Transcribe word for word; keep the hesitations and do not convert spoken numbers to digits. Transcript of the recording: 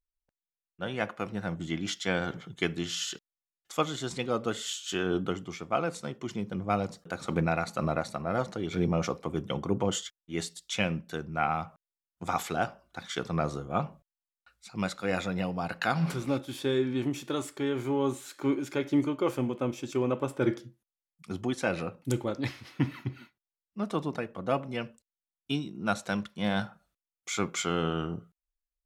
No i jak pewnie tam widzieliście kiedyś, tworzy się z niego dość, dość duży walec, no i później ten walec tak sobie narasta, narasta, narasta. Jeżeli ma już odpowiednią grubość, jest cięty na wafle, tak się to nazywa. Same skojarzenia u Marka. To znaczy się, wiesz, mi się teraz skojarzyło z, z Kajkiem Kokosem, bo tam się cięło na plasterki. Z bójcerzy. Dokładnie. No to tutaj podobnie. I następnie przy, przy